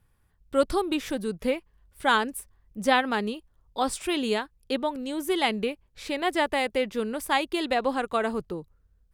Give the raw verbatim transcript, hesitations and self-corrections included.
প্রথম বিশ্বযুদ্ধে France, Germany, Australia এবং নিউজিল্যান্ডে সেনা যাতায়াতের জন্য সাইকেল ব্যবহার করা হত।